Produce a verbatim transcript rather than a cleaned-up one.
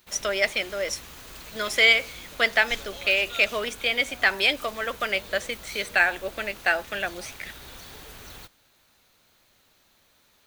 estoy haciendo eso. No sé, cuéntame tú qué, qué hobbies tienes y también cómo lo conectas, si, si está algo conectado con la música.